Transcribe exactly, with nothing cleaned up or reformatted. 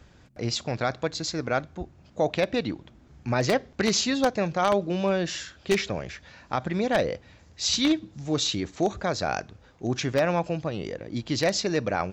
Esse contrato pode ser celebrado por qualquer período, mas é preciso atentar a algumas questões. A primeira é, se você for casado ou tiver uma companheira e quiser celebrar um